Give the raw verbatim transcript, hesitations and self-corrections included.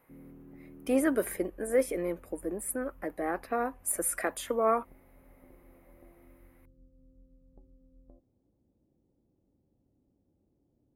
Diese befinden sich in den Provinzen Alberta, Saskatchewan